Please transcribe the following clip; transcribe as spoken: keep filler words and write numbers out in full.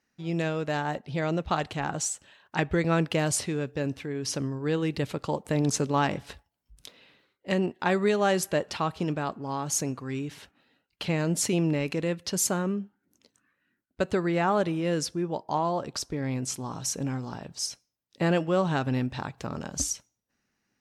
You know that here on the podcast, I bring on guests who have been through some really difficult things in life. And I realize that talking about loss and grief can seem negative to some, but the reality is we will all experience loss in our lives, and it will have an impact on us.